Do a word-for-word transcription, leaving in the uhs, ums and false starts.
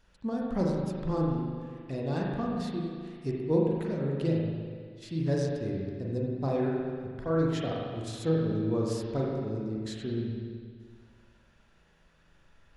My presence upon you, and I promise you it won't occur again. She hesitated and then fired a parting shot, which certainly was spiteful in the extreme.